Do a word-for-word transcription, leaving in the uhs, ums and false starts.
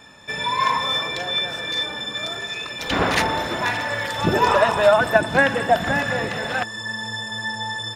دبابة دبابة يا شباب.